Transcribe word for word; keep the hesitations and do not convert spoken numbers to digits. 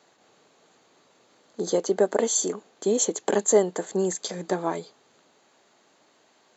я тебя просил десять процентов низких давай